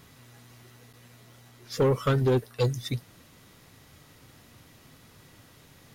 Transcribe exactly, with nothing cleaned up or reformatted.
four hundred and fifty